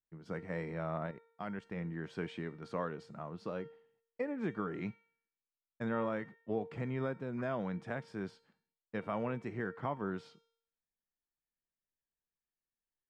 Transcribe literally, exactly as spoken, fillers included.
he was like, hey, uh, I understand you're associated with this artist. And I was like, in a degree. And they're like, well, can you let them know in Texas, if I wanted to hear covers,